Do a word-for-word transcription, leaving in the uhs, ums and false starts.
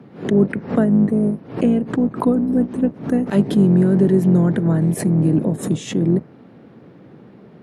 Port बंद है, airport कौन बंद रखता है? I came here, there is not one single official